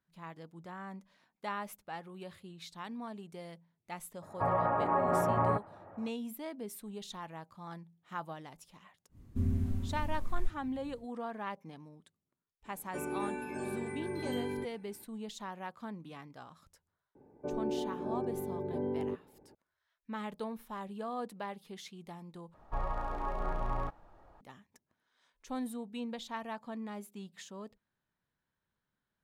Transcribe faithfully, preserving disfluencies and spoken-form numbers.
کرده بودند، دست بر روی خیشتن مالیده، دست خود را ببوسید و نیزه به سوی شرکان حوالت کرد. شرکان حمله او را رد نمود. پس از آن زوبین گرفته به سوی شرکان بینداخت. چون شهاب ثاقب برفت، مردم فریاد برکشیدند و دند. چون زوبین به شرکان نزدیک شد،